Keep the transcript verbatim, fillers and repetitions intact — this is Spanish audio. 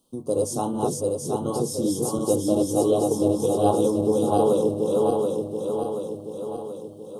interesante, interesante, no sé si, si te interesaría como que darle un buen